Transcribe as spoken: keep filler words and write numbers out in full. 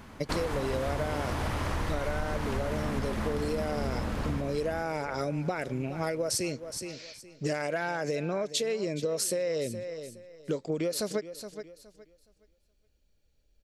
es que lo llevara para lugares donde él podía como ir a, a un bar, ¿no? Algo así. Ya era de noche y entonces lo curioso fue